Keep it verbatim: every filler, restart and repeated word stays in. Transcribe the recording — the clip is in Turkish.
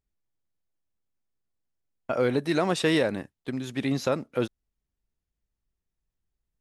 Ha, öyle değil ama şey yani dümdüz bir insan